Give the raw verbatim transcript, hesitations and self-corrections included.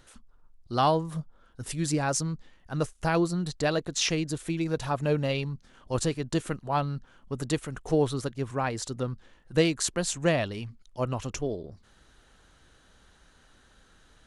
Love, enthusiasm, and the thousand delicate shades of feeling that have no name, or take a different one with the different causes that give rise to them, they express rarely or not at all.